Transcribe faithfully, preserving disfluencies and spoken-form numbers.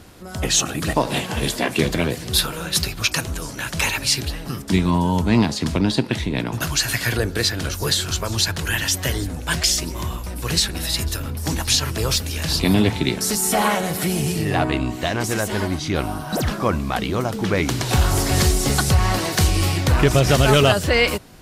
Es horrible. Joder, este aquí otra vez. Solo estoy buscando una cara visible. Digo, venga, sin ponerse pejiguero. Vamos a dejar la empresa en los huesos. Vamos a apurar hasta el máximo. Por eso necesito un absorbe hostias. ¿Quién elegirías? La ventana de la televisión, con Mariola Cubey. ¿Qué pasa, Mariola?